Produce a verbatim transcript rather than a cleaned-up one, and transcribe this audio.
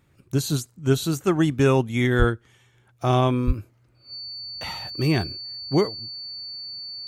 This is this is the rebuild year. Um, man, we're